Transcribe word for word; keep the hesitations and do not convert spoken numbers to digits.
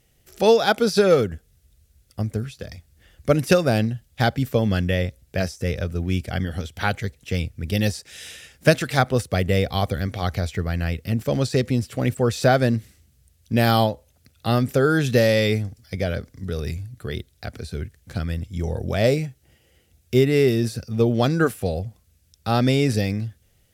full episode on Thursday. But until then, happy Faux Monday, best day of the week. I'm your host, Patrick J. McGinnis, venture capitalist by day, author and podcaster by night, and FOMO Sapiens twenty-four seven. Now, on Thursday, I got a really great episode coming your way. It is the wonderful, amazing